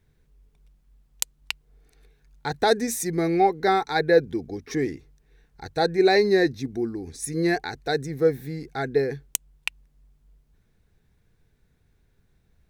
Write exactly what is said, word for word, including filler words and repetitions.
Atadi si me ŋɔ gã aɖe do go tsoe. Atadi lae nye dzibolo si nye atadi vevi aɖe.